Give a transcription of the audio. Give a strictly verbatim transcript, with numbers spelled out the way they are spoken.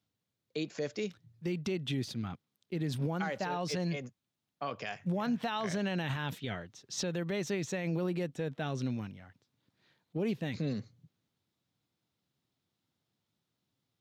eight fifty? They did juice him up. It is one thousand. Right, so okay. one thousand yeah. and a half yards. So they're basically saying, will he get to one thousand one yards? What do you think? Hmm.